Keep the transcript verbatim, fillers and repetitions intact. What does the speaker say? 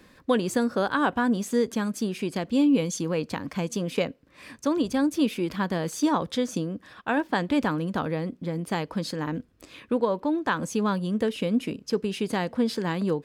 莫里森和阿尔巴尼斯将继续在边缘席位展开竞选，总理将继续他的西澳之行，而反对党领导人仍在昆士兰。如果工党希望赢得选举，就必须在昆士兰有